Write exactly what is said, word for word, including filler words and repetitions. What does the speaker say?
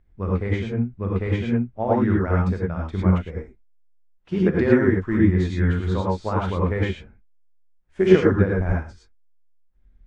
Location, location, all year round tip, not too much bait. Keep a diary of previous year's results slash location. Fish over dead pads.